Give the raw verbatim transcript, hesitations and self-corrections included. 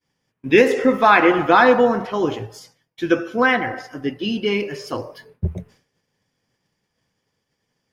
This provided valuable intelligence to the planners of the D-Day assault.